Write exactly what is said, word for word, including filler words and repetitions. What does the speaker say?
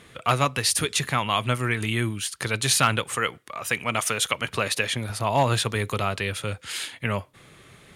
I've had this Twitch account that I've never really used because I just signed up for it. I think when I first got my PlayStation, I thought, oh, this will be a good idea for, you know,